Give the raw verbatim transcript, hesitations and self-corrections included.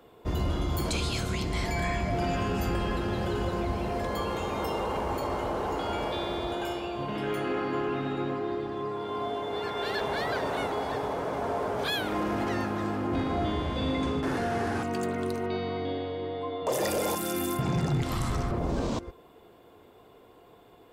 Do you remember?